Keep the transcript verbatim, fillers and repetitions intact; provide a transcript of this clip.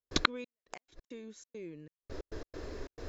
screen F two soon.